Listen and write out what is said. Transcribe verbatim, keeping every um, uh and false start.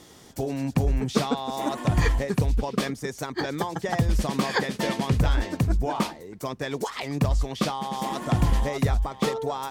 Poum poum chante. Et ton problème c'est simplement qu'elle s'en moque, elle te rend dingue. Boy, quand elle whine dans son chante. Et y a pas que chez toi